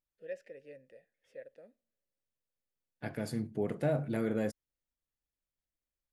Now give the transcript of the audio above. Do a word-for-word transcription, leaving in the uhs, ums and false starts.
Tú eres creyente, ¿cierto? ¿Acaso importa? La verdad